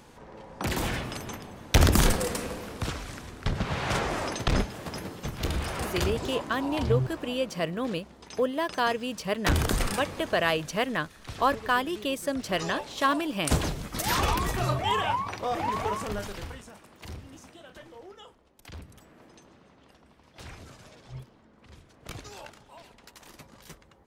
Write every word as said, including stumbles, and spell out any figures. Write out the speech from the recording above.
जिले के अन्य लोकप्रिय झरनों में उल्लाकार्वी झरना, वट्टपराई झरना और कालीकेसम झरना शामिल हैं।